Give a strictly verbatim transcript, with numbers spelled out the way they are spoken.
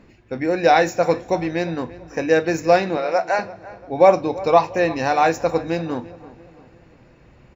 فبيقول لي عايز تاخد كوبي منه تخليها بيز لاين ولا لا، وبرده اقتراح تاني هل عايز تاخد منه